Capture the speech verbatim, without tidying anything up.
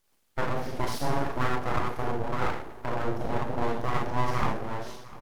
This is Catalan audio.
planificació de planta retenidora de l'antiga comunitat Les Aigües.